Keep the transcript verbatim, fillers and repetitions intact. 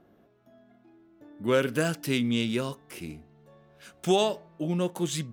Guardate i miei occhi. Può uno così